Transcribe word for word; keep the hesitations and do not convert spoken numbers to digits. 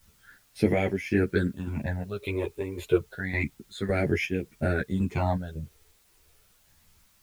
survivorship and, and, and are looking at things to create survivorship uh, income and